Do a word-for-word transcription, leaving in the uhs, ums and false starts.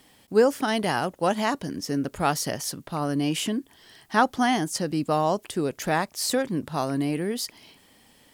We'll find out what happens in the process of pollination, how plants have evolved to attract certain pollinators,